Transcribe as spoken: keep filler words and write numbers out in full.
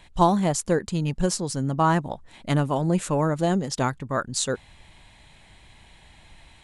Paul has thirteen epistles in the Bible, and of only four of them is Doctor Barton certain.